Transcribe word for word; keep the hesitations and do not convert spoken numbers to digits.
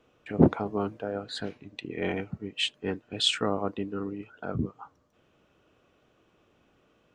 The amount of carbon dioxide in the air reached an extraordinary level.